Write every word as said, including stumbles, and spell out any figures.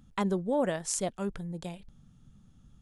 and the water set open the gate.